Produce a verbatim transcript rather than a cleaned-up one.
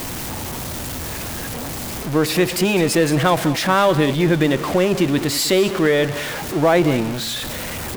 Verse fifteen, it says, and how from childhood you have been acquainted with the sacred writings,